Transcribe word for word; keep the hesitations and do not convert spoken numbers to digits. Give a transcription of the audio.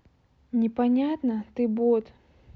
непонятно ты бот